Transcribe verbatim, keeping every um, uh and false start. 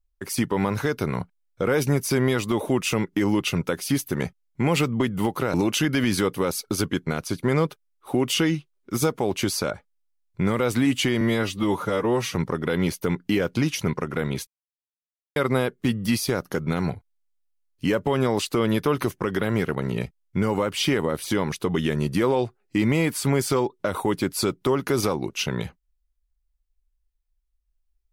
Такси по Манхэттену, разница между худшим и лучшим таксистами может быть двукратной. Лучший довезет вас за пятнадцать минут, худший — за полчаса. Но различие между хорошим программистом и отличным программистом примерно пятьдесят к одному. Я понял, что не только в программировании, но вообще во всем, что бы я ни делал, имеет смысл охотиться только за лучшими.